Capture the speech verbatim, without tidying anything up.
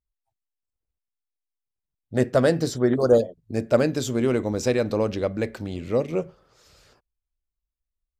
Nettamente superiore, nettamente superiore come serie antologica a Black Mirror.